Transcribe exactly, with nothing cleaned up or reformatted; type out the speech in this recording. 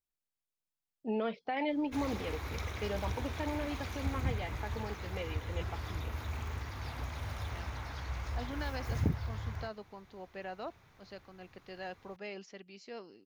No está en el mismo ambiente, pero tampoco está en una habitación más allá, está como entre medio, en el pasillo. Ya. ¿Alguna vez has consultado con tu operador, o sea, con el que te da, provee el servicio?